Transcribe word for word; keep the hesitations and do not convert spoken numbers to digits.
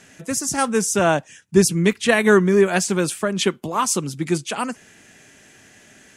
This is how this uh, this Mick Jagger Emilio Estevez friendship blossoms, because Jonathan